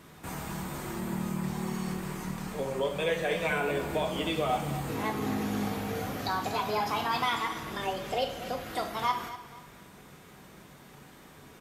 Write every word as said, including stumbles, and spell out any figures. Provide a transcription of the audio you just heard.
โอ้รถไม่ได้ใช้งานเลยบอกอย่างนี้ดีกว่าจอดเป็นอย่างเดียวใช้น้อยมากครับใหม่กริปทุกจุดนะครับ